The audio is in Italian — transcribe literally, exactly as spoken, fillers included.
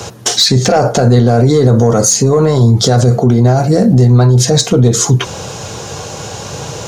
Si tratta della rielaborazione in chiave culinaria del Manifesto del futuro.